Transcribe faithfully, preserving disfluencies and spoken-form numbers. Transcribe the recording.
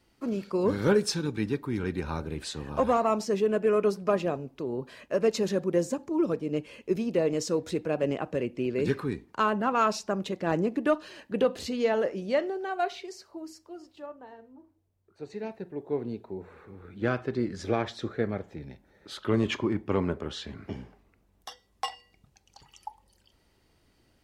Níku. Velice dobrý, děkuji, Lady Hargravesová. Obávám se, že nebylo dost bažantů. Večeře bude za půl hodiny. V jídelně jsou připraveny aperitivy. Děkuji. A na vás tam čeká někdo, kdo přijel jen na vaši schůzku s Johnem. Co si dáte, plukovníku? Já tedy zvlášť suché martiny. Skleničku i pro mne, prosím.